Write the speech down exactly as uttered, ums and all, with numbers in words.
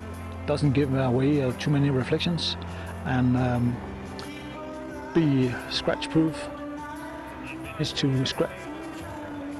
doesn't give away uh, too many reflections, and um, be scratch proof is to scratch